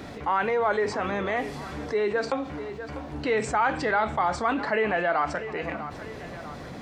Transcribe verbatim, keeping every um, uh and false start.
आने वाले समय में तेजस्वी के साथ चिराग पासवान खड़े नजर आ सकते हैं।